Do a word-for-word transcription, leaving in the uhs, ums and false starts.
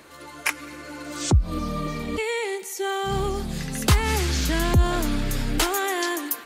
It's so